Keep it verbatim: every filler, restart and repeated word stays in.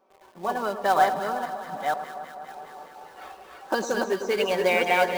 One of them fell out. Most of them sitting in there now.